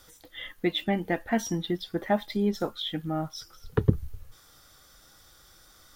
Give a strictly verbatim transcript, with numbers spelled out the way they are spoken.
which meant that passengers would have to use oxygen masks.